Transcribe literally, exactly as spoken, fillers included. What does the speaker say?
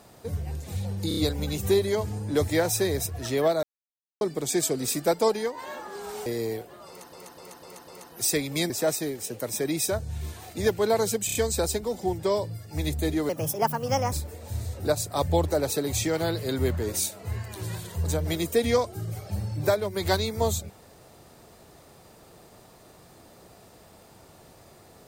Y el Ministerio lo que hace es llevar a todo el proceso licitatorio, eh, seguimiento se hace, se terceriza, y después la recepción se hace en conjunto Ministerio B P S. ¿Y la familia las? Las aporta, las selecciona el B P S. O sea, el Ministerio da los mecanismos